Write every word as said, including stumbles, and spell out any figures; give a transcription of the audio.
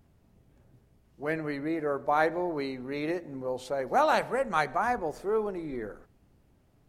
When we read our Bible, we read it and we'll say, well, I've read my Bible through in a year.